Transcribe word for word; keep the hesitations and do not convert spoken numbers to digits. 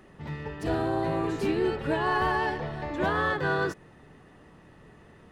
Don't you cry, dry those